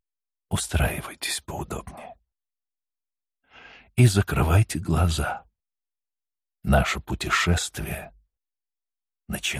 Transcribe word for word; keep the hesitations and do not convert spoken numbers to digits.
Устраивайтесь поудобнее. И закрывайте глаза. Наше путешествие начинается.